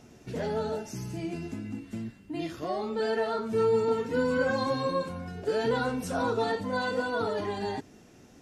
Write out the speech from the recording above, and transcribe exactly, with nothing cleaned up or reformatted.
یاستی میخوام برم دور دورا، دلم طاقت نداره.